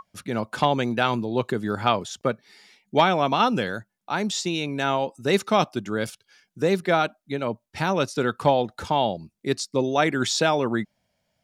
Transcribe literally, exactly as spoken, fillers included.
you know, calming down the look of your house. But while I'm on there, I'm seeing now they've caught the drift. They've got, you know, palettes that are called Calm. It's the lighter celery